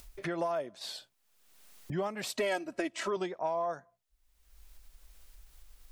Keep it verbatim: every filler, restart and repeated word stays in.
your lives. You understand that they truly are